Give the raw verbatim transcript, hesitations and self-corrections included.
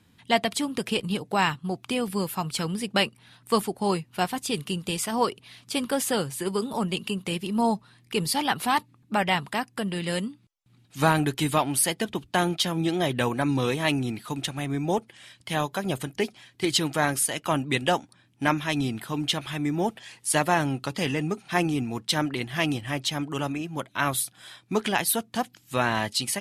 là tập trung thực hiện hiệu quả mục tiêu vừa phòng chống dịch bệnh, vừa phục hồi và phát triển kinh tế xã hội, trên cơ sở giữ vững ổn định kinh tế vĩ mô, kiểm soát lạm phát, bảo đảm các cân đối lớn. Vàng được kỳ vọng sẽ tiếp tục tăng trong những ngày đầu năm mới hai nghìn không trăm hai mươi mốt. Theo các nhà phân tích, thị trường vàng sẽ còn biến động. Năm hai nghìn không trăm hai mươi mốt, giá vàng có thể lên mức hai nghìn một trăm đến hai nghìn hai trăm đô la Mỹ một ounce. Mức lãi suất thấp và chính sách